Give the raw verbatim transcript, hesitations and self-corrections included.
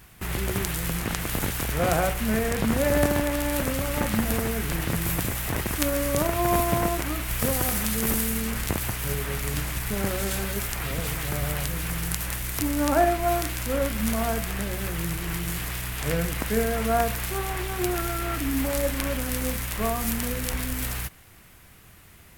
that made Mary like Mary, through all the family, made a research of Adam. I answered my Mary, in fear that some word might return from me.